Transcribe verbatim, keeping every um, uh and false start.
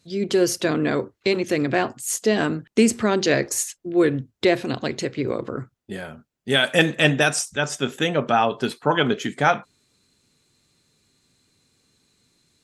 you just don't know anything about STEM, these projects would definitely tip you over. Yeah. Yeah. And and that's that's the thing about this program that you've got.